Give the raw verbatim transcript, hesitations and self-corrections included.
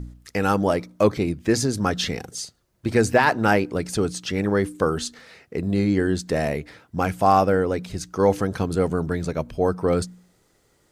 And I'm like, okay, this is my chance. Because that night, like, so it's January first, and New Year's Day, my father, like, his girlfriend comes over and brings like a pork roast.